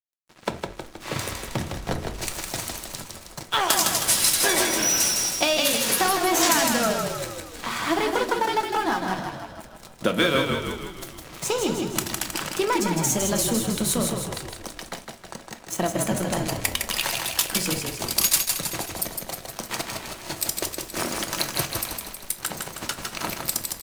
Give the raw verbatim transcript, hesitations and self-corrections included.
Ehi, stavo pensando. Avrei voluto fare l'astronauta. Davvero? Sì, ti immagini essere lassù tutto solo? Sarebbe stato bello. Così, sì, sì.